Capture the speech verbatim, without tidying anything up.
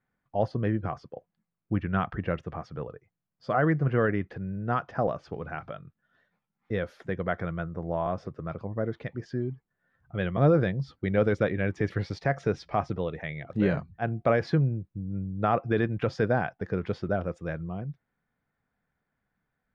also may be possible. We do not prejudge the possibility. So I read the majority to not tell us what would happen if they go back and amend the law so that the medical providers can't be sued. I mean, among other things, we know there's that United States versus Texas possibility hanging out there. Yeah. And but I assume not. They didn't just say that. They could have just said that. If that's what they had in mind.